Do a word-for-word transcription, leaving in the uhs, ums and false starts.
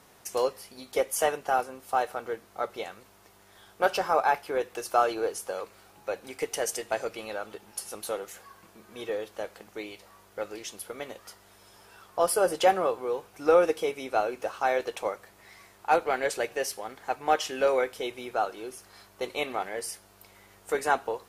vote, you get seven thousand five hundred R P M. I'm not sure how accurate this value is though, but you could test it by hooking it up to some sort of meter that could read revolutions per minute. Also, as a general rule, the lower the K V value, the higher the torque. Outrunners like this one have much lower K V values than inrunners. For example,